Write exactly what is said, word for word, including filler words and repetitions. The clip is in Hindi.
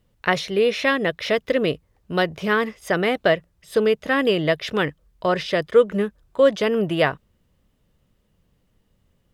अश्लेषा नक्षत्र में, मध्याह्न समय पर, सुमित्रा ने लक्ष्मण, और शत्रुघ्न को जन्म दिया।